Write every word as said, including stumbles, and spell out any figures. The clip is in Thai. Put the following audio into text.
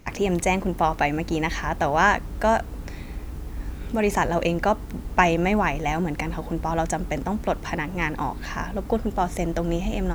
ที่เอ็มแจ้งคุณปอไปเมื่อกี้นะคะแต่ว่าก็บริษัทเราเองก็ไปไม่ไหวแล้วเหมือนกันค่ะคุณปอเราจำเป็นต้องปลดพนักงานออกค่ะรบกวนคุณปอเซ็นตรงนี้ให้เอ็มหน่อย